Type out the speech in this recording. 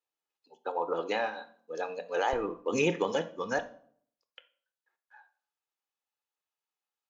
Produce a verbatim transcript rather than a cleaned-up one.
một đồng một lượt nha, mười lăm người lái vẫn ít vẫn ít vẫn ít